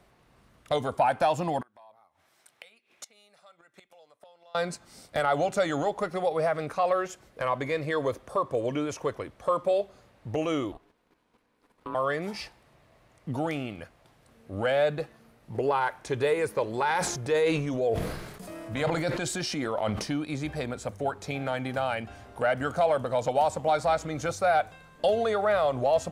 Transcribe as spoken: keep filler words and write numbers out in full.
Over five thousand ordered, Bob. eighteen hundred people on the phone lines. And I will tell you real quickly what we have in colors. And I'll begin here with purple. We'll do this quickly. Purple, blue, orange, green, red, black. Today is the last day you will be able to get this this year on two easy payments of fourteen ninety-nine. Grab your color because a while supplies last means just that. Only around while supplies